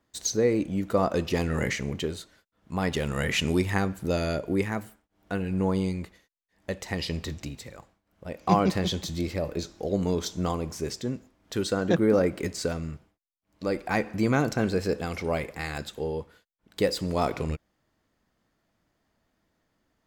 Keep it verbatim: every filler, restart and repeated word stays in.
Today you've got a generation, which is my generation. We have the we have an annoying attention to detail. Like our attention to detail is almost non-existent to a certain degree. Like it's um like I the amount of times I sit down to write ads or get some work done